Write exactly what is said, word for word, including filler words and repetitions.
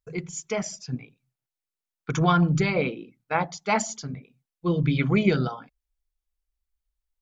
its destiny. But one day that destiny will be realized.